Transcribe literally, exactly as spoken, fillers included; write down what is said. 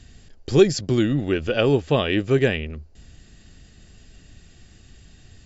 Place blue with L five again.